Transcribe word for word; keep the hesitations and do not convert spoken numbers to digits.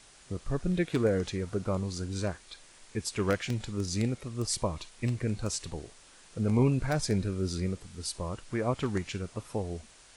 The perpendicularity of the gun was exact, its direction to the zenith of the spot incontestable, and the moon passing to the zenith of the spot, we ought to reach it at the full.